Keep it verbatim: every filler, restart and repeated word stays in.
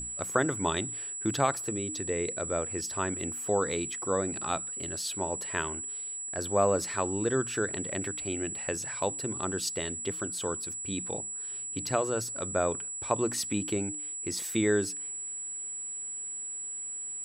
a friend of mine who talks to me today about his time in four H growing up in a small town, as well as how literature and entertainment has helped him understand different sorts of people. He tells us about public speaking, his fears.